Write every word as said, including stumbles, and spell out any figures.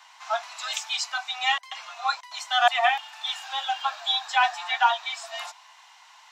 और जो इसकी स्टफिंग है वो इस तरह से है कि इसमें लगभग तीन चार चीजें डाल के इससे